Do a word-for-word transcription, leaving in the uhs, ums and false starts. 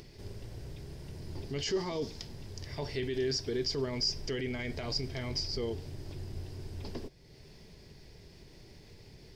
I'm not sure how how heavy it is, but it's around thirty-nine thousand pounds, so